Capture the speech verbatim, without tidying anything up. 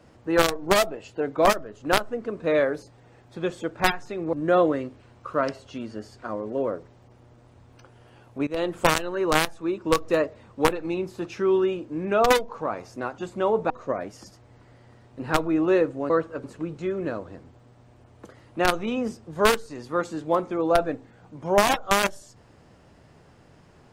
They are rubbish. They're garbage. Nothing compares to the surpassing knowing Christ Jesus our Lord. We then finally, last week, looked at what it means to truly know Christ, not just know about Christ, and how we live when we do know Him. Now these verses, verses one through eleven, brought us